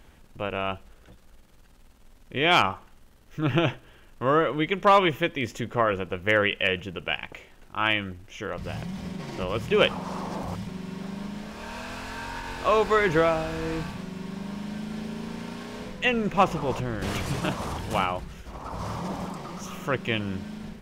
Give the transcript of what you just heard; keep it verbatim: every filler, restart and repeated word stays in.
But, uh, yeah. We're, we could probably fit these two cars at the very edge of the back. I'm sure of that. So let's do it. Overdrive. Impossible turn. Wow. It's freaking